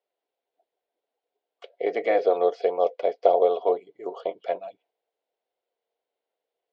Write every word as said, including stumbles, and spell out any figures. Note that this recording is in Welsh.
Ei ddigeddon wrth ei mortaeth dawel hwy uwch ein pennau.